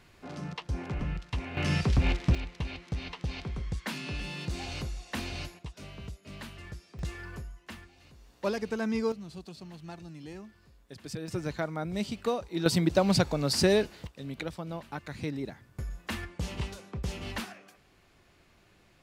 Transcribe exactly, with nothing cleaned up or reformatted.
Hola, ¿qué tal amigos? Nosotros somos Marlon y Leo, especialistas de Harman México, y los invitamos a conocer el micrófono A K G Lira.